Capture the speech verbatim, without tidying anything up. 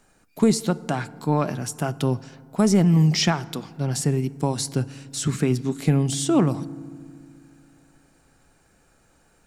Questo attacco era stato quasi annunciato da una serie di post su Facebook che non solo